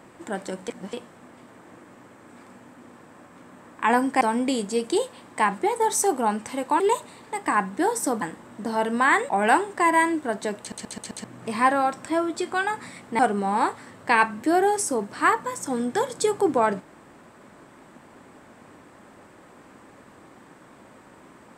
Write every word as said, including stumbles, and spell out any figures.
प्रचक्ति अलंकार दंडी जे कि काव्यादर्श ग्रंथ रे कहले ना काव्य सोबान धर्मान अलंकारान प्रचक्ष यार अर्थ होउची कोन धर्म काव्यर शोभा बा सौंदर्य को बढ़